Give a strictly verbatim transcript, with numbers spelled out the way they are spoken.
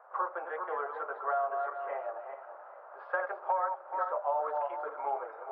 perpendicular to the ground as you can. The second part is to always keep it moving.